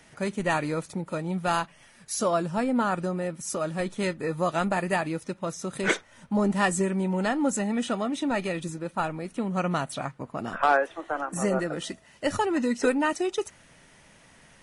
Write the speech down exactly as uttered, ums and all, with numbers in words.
کاری که دریافت میکنیم و سوالهای مردمه، سوالهایی که واقعا برای دریافت پاسخش منتظر میمونن، مزاحم شما میشیم. اگر اجازه بفرمایید که اونها رو مطرح بکنم. خواهش میکنم. زنده باشید. خانم دکتر، نتایج